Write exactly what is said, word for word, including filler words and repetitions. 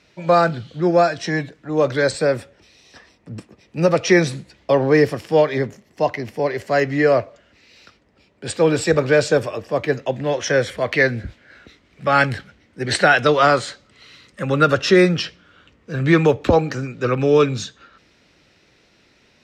Man, no attitude, no aggressive. Never changed our way for forty, fucking forty-five years. But still the same aggressive, fucking obnoxious fucking band that we started out as. And we'll never change. And we're more punk than the Ramones.